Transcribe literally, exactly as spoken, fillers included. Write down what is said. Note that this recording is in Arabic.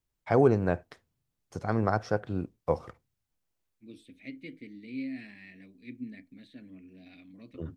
حاول انك تتعامل معاه بشكل اخر. بص، في حتة اللي هي لو ابنك مثلا ولا مراتك